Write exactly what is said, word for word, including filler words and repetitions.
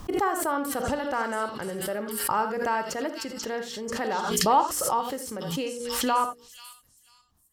एतासां सफलतानाम् अनन्तरम् आगता चलच्चित्रशृङ्खला बाक्स् आफिस् मध्ये फ्लाप्